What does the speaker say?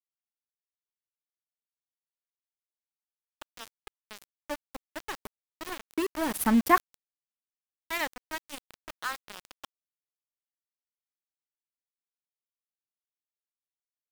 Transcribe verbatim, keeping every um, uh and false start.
rất là săn chắc.